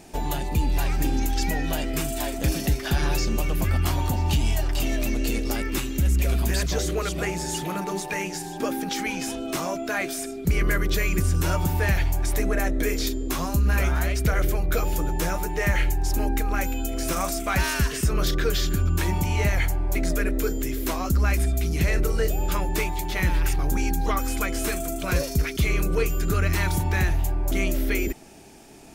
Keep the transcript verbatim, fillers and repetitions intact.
Like me, like me, smoke like me. Every day high, some motherfucker, I'ma gon' kill, kill. I'm a kid like me. Let's go. I just wanna blaze, it's one of those days. Buffing trees, all types. Me and Mary Jane, it's a love affair. I stay with that bitch all night. Styrofoam cup full of Belvedere. Smoking like exhaust pipes. There's so much kush up in the air. Niggas better put their fog lights. Can you handle it? I don't think you can. Cause my weed rocks like Simple Plan. And I can't wait to go to Amsterdam. Game faded.